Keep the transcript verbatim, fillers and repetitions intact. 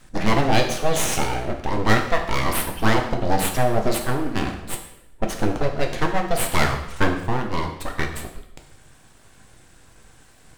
The heavyweights were served, and Doctor S applied the blister with his own hands, which completely covered the scalp from forehead to occiput.